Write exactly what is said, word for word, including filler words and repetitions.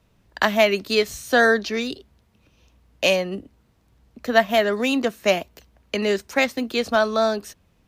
I had to get surgery, and because I had a ring defect, and it was pressing against my lungs.